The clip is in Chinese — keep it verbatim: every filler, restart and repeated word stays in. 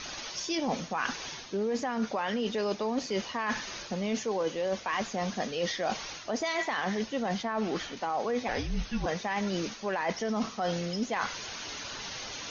系统化。比如说像管理这个东西，它肯定是我觉得罚钱肯定是，我现在想的是剧本杀五十刀，为啥？因为剧本杀你不来真的很影响